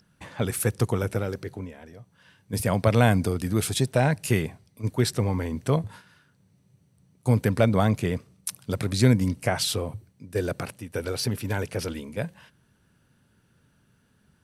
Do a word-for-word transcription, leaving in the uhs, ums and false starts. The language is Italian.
all'effetto collaterale pecuniario. Ne stiamo parlando di due società che in questo momento, contemplando anche la previsione di incasso della partita della semifinale casalinga,